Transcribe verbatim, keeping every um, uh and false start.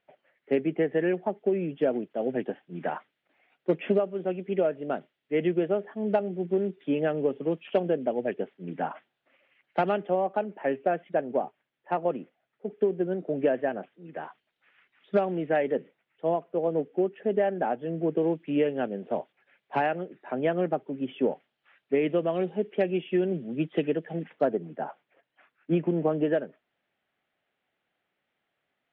대비 태세를 확고히 유지하고 있다고 밝혔습니다. 또 추가 분석이 필요하지만 내륙에서 상당 부분 비행한 것으로 추정된다고 밝혔습니다. 다만 정확한 발사 시간과 사거리, 속도 등은 공개하지 않았습니다. 순항미사일은 정확도가 높고 최대한 낮은 고도로 비행하면서 방향, 방향을 바꾸기 쉬워 레이더망을 회피하기 쉬운 무기체계로 평가됩니다. 이 군 관계자는